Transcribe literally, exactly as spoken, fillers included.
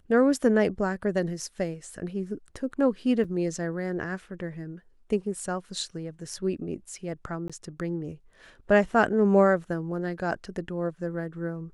Nor was the night blacker than his face, and he took no heed of me as I ran after him, thinking selfishly of the sweetmeats he had promised to bring me. But I thought no more of them when I got to the door of the Red Room.